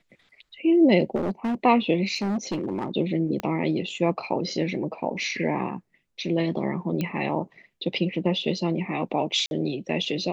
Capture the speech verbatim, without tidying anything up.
因为美国它大学是申请的嘛，就是你当然也需要考一些什么考试啊之类的，然后你还要就平时在学校你还要保持你在学校